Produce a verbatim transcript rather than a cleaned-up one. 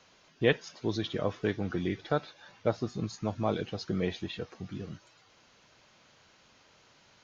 Jetzt, wo sich die Aufregung gelegt hat, lasst es uns noch mal etwas gemächlicher probieren.